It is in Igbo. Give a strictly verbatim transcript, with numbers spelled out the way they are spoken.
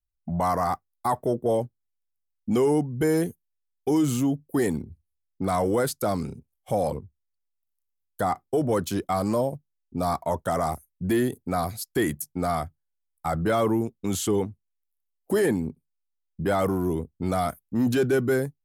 gbara akwụkwọ n'obe ozu Queen na Western Hall ka ụbọchị anọ na ọkara dị na steeti na-abịaru nso. Queen bịaruru na njedebe